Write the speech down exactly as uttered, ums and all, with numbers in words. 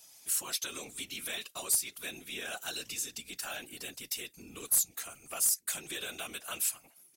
Vorstellung, wie die Welt aussieht, wenn wir alle diese digitalen Identitäten nutzen können. Was können wir denn damit anfangen?